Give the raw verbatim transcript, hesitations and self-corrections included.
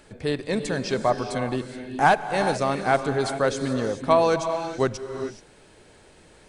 Paid internship opportunity at Amazon after his freshman year of college, which